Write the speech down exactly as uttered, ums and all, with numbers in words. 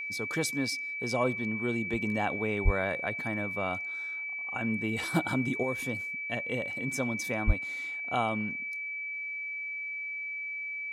So Christmas has always been really big in that way, where I, I kind of uh, I'm the I'm the orphan in someone's family. Um,